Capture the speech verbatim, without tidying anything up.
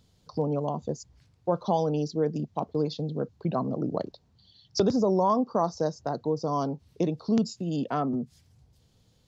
colonial office or colonies where the populations were predominantly white. So this is a long process that goes on. It includes the um,